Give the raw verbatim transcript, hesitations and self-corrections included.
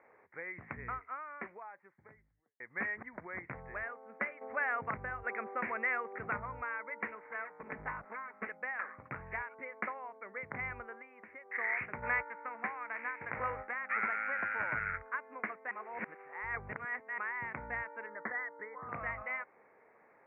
Face it. Uh-uh. Watch your face. Man, you wasted. Well, since age twelve, I felt like I'm someone else, cause I hung my original self from the top rung for the bell. Got pissed off and ripped Pamela Lee's tits off and smacked her so hard I knocked her clothes backwards like Whitford. I smoke a fat my off my ass, my ass faster than the fat bitch who sat down.